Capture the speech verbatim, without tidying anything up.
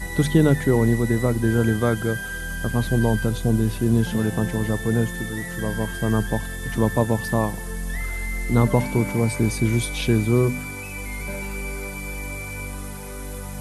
Tout ce qui est nature, au niveau des vagues, déjà les vagues, la façon dont elles sont dessinées sur les peintures japonaises, tu, tu vas voir ça n'importe, tu vas pas voir ça n'importe où, tu vois, c'est c'est juste chez eux.